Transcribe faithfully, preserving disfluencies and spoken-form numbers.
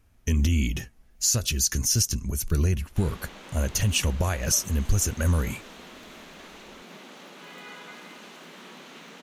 Indeed, such is consistent with related work on attentional bias and implicit memory.